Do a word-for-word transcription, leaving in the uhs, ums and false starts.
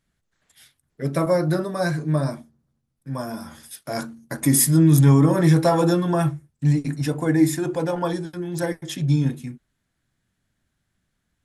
Eu tava dando uma, uma, uma a- aquecida nos neurônios, já tava dando uma. li- Já acordei cedo para dar uma lida nos artiguinhos aqui.